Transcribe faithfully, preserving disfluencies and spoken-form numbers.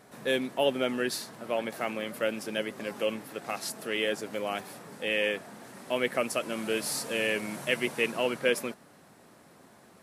Um, all the memories of all my family and friends and everything I've done for the past three years of my life. Uh, all my contact numbers, um, everything, all my personal